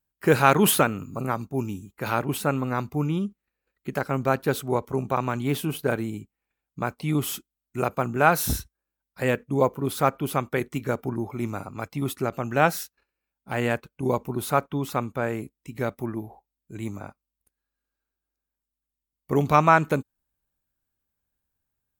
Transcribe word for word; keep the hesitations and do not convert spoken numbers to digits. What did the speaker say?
keharusan mengampuni. Keharusan mengampuni, kita akan baca sebuah perumpamaan Yesus dari Matius delapan belas ayat dua puluh satu sampai tiga puluh lima. Matius delapan belas ayat dua puluh satu sampai tiga puluh lima. Perumpamaan tentang